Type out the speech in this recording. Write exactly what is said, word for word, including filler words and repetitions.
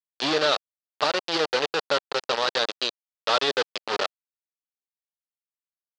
ఈయన భారతీయ గణిత శాస్త్ర సమాజానికి కార్యదర్శి కూడా.